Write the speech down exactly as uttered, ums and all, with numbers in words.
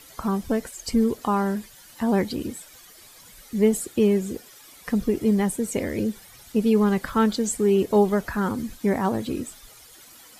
conflicts to our allergies. This is completely necessary if you want to consciously overcome your allergies.